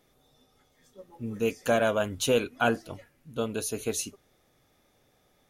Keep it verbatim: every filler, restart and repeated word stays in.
de Carabanchel Alto, donde se ejercitaba